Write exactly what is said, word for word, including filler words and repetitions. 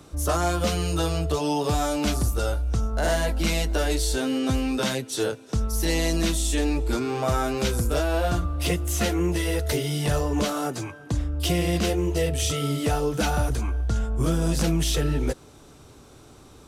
Сағындым тұлғаңызды, әкетай шыныңды айтшы, сен үшін кім маңызды? Кетсем де қия алмадым, келем деп жиі алдадым, өзім шілмін.